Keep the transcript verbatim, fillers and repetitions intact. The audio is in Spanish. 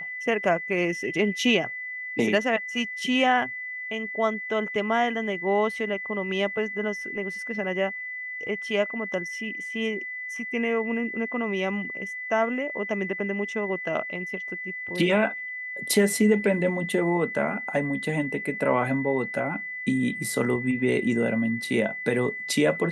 cerca, que es en Chía. Quisiera Sí. saber si Chía, en cuanto al tema de los negocios, la economía, pues de los negocios que están allá, eh, Chía como tal, sí, sí, sí tiene una, una economía m- estable o también depende mucho de Bogotá en cierto tipo de... Chía, Chía sí depende mucho de Bogotá. Hay mucha gente que trabaja en Bogotá y, y solo vive y duerme en Chía. Pero Chía por